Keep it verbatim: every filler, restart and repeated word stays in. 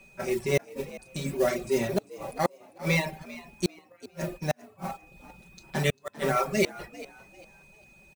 and then eat right then. No, I mean, eat right now, and then working out later.